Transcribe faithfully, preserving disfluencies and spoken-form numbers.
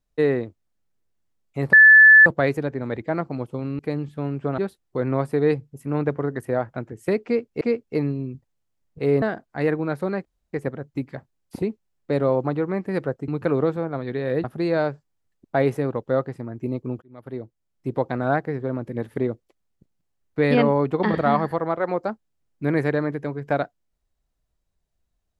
eh, en estos países latinoamericanos, como son, que son, son ellos, pues no se ve, es no un deporte que se da bastante. Sé que, que en, en hay algunas zonas que se practica, ¿sí? Pero mayormente se practica muy caluroso, la mayoría de ellas frías, países europeos que se mantienen con un clima frío, tipo Canadá que se suele mantener frío. Y en- Pero yo como trabajo de ajá. forma remota, no necesariamente tengo que estar